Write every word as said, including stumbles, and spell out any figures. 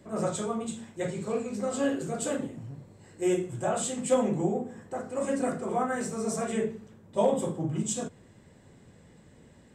Ona zaczęła mieć jakiekolwiek znaczenie. W dalszym ciągu tak trochę traktowana jest na zasadzie to, co publiczne,